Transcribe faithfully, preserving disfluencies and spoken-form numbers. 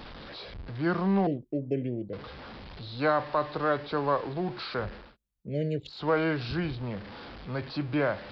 Вернул, ублюдок. Я потратила лучше, но не в своей жизни, на тебя.